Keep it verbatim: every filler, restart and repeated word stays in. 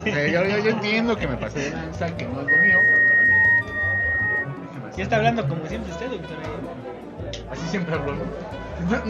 Eh, yo, yo, yo entiendo que me pasé de lanza, que no es lo mío. Ya está hablando como siempre usted, doctor. Así siempre hablo, ¿no? No,